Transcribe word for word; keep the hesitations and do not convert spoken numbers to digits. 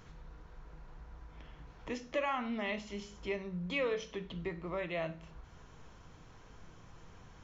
ты странный ассистент делай что тебе говорят